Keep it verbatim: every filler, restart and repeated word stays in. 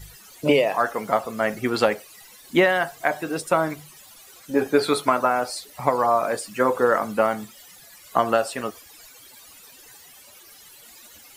yeah. Arkham Gotham Knight, he was like, yeah, after this time, this, this was my last hurrah as the Joker, I'm done. Unless, you know,